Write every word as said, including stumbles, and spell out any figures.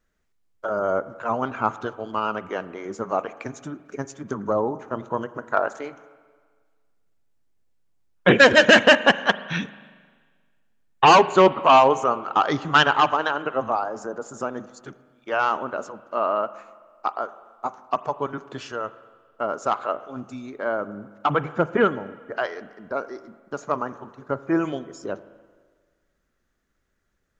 äh, grauenhafte Romane gern lese. Warte, kennst du, kennst du The Road von Cormac McCarthy? Auch so grausam. Ich meine, auf eine andere Weise. Das ist eine Dystopie, ja, und also äh, apokalyptische äh, Sache. Und die, ähm, aber die Verfilmung, äh, das war mein Punkt, die Verfilmung ist ja